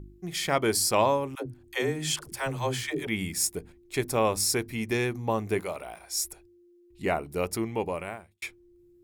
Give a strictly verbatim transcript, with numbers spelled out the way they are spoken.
این شب سال عشق تنها شعریست که تا سپیده ماندگار است. یلداتون مبارک.